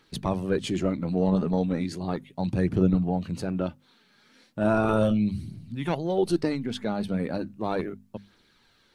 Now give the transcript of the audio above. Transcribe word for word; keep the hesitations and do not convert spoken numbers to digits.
Pavlovich is ranked number one at the moment. He's like on paper the number one contender. Um, you got loads of dangerous guys, mate. I, like